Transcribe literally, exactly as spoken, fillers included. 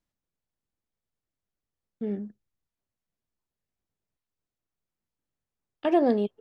うん。あるのに、